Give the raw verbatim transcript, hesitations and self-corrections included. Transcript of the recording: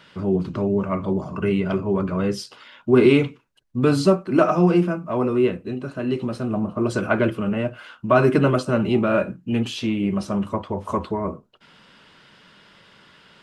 هل هو تطور، هل هو حريه، هل هو جواز، وايه بالظبط. لا هو ايه فاهم، اولويات. انت خليك مثلا لما نخلص الحاجه الفلانيه، بعد كده مثلا ايه بقى نمشي مثلا خطوه بخطوه.